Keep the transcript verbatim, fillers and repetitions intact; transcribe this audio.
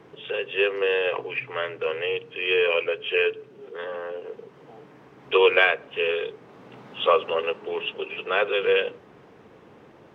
منسجم هوشمندانه توی حالا چه دولت که سازمان بورس وجود نداره